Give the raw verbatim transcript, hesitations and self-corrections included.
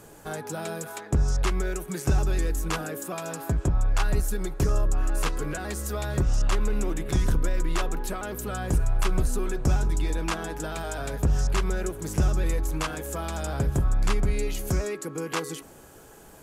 Nightlife, Gimmer auf mein Leben, jetzt ein High Five. Eis in mein Kopf, sippen eins, zwei. Immer nur die gleiche Baby, aber time flies. Fühl mich so lebendig in dem Nightlife. Gimmer auf mein Leben, jetzt ein High Five. Die Liebe ist fake, aber das ist